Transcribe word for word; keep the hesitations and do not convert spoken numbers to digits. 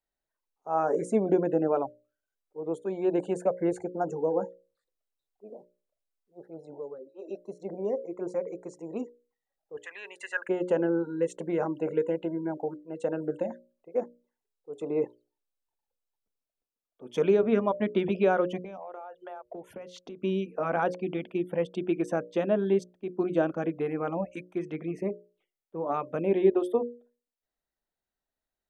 आ, इसी वीडियो में देने वाला हूँ। तो दोस्तों ये देखिए इसका फेस कितना झुका हुआ है, ठीक है, ये फेस झुका हुआ है, ये इक्कीस डिग्री है, एकल साइड इक्कीस डिग्री। तो चलिए नीचे चल के चैनल लिस्ट भी हम देख लेते हैं, टीवी में हमको कितने चैनल मिलते हैं, ठीक है। तो चलिए तो चलिए अभी हम अपने टीवी की आर हो चुके हैं और आज मैं आपको फ्रेश टीवी और आज की डेट की फ्रेश टीवी के साथ चैनल लिस्ट की पूरी जानकारी देने वाला हूँ इक्कीस डिग्री से। तो आप बने रहिए दोस्तों।